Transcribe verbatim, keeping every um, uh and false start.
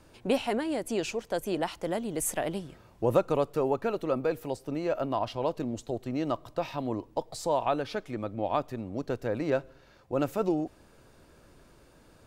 بحماية شرطة الاحتلال الإسرائيلي. وذكرت وكالة الأنباء الفلسطينية أن عشرات المستوطنين اقتحموا الأقصى على شكل مجموعات متتالية ونفذوا